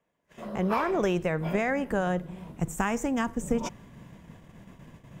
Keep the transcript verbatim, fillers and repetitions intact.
And normally they're very good at sizing up a situation